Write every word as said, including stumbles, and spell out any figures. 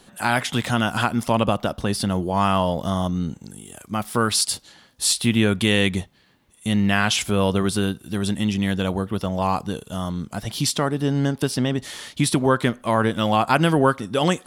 I actually kind of hadn't thought about that place in a while. Um, my first studio gig in Nashville, there was a there was an engineer that I worked with a lot. That um, I think he started in Memphis, and maybe he used to work in art in a lot. I've never worked. The only